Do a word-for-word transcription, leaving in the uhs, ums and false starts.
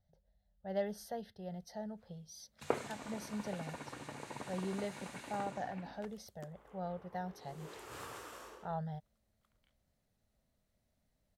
where there is safety and eternal peace, happiness and delight, where you live with the Father and the Holy Spirit, world without end. Amen.